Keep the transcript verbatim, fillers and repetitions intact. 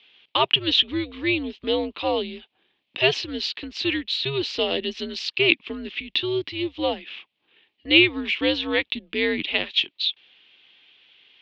Optimists grew green with melancholia. Pessimists considered suicide as an escape from the futility of life. Neighbors resurrected buried hatchets.